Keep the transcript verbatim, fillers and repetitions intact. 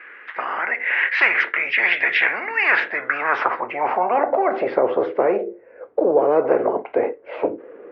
stare să explice și de ce nu este bine să fugi în fundul curții sau să stai cu oala de noapte sub